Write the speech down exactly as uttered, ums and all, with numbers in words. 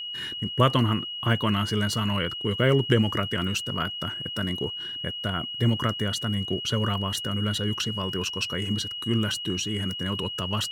Niin Platonhan aikoinaan silleen sanoi, että joka ei ollut demokratian ystävä, että, että, niin kuin, että demokratiasta niin kuin seuraava aste on yleensä yksinvaltius, koska ihmiset kyllästyy siihen, että ne joutuu ottaa vastuun